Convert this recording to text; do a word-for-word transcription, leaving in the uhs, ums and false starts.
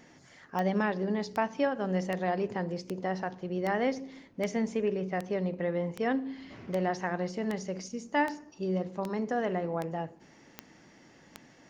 además de un espacio donde se realizan distintas actividades de sensibilización y prevención de las agresiones sexistas y del fomento de la igualdad.